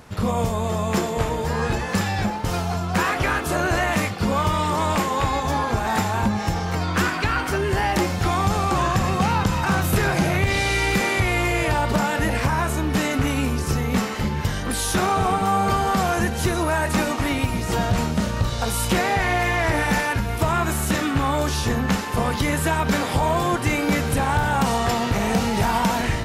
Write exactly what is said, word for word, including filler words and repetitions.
I've been holding